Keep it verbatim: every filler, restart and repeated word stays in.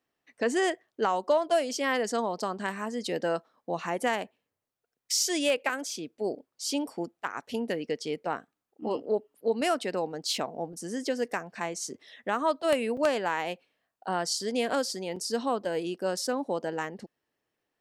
可是老公对于现在的生活状态，他是觉得我还在事业刚起步辛苦打拼的一个阶段，我我我没有觉得我们穷，我们只是就是刚开始。然后对于未来呃十年二十年之后的一个生活的蓝图，